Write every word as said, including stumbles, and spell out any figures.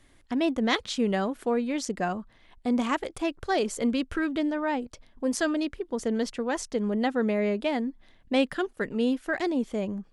I made the match, you know, four years ago, and to have it take place and be proved in the right, when so many people said Mister Weston would never marry again, may comfort me for anything.